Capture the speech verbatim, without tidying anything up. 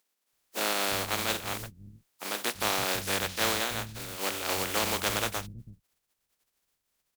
ده عمّال عمّال عمّال بيدفع زي رشاوي يعني عشان والّا والّا هو مجاملات عش